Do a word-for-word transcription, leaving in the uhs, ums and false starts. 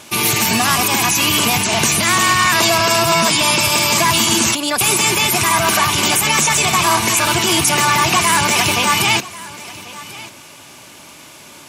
その不器用な笑い方をめがけてやって